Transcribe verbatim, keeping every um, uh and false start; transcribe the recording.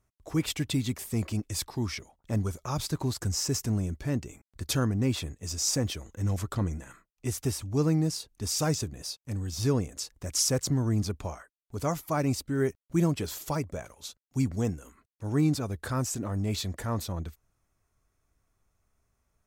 Quick strategic thinking is crucial, and with obstacles consistently impending, determination is essential in overcoming them. It's this willingness, decisiveness, and resilience that sets Marines apart. With our fighting spirit, we don't just fight battles, we win them. Marines are the constant our nation counts on to